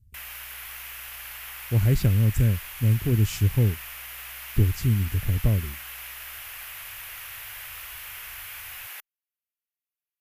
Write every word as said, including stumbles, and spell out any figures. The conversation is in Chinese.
我还想要在难过的时候躲进你的怀抱里。